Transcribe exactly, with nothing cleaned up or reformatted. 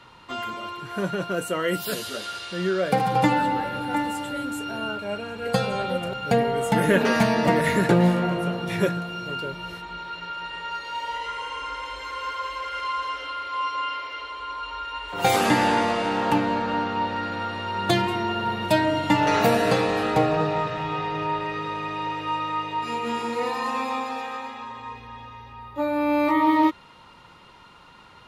Sorry. That's right. No, you're right. The strings of... Da, da, da, da, da. One time.